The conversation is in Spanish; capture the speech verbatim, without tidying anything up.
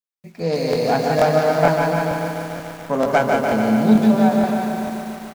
que hace daño a la rana, por lo tanto tiene mucho daño